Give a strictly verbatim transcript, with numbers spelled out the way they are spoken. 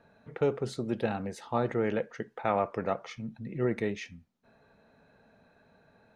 The purpose of the dam is hydroelectric power production and irrigation.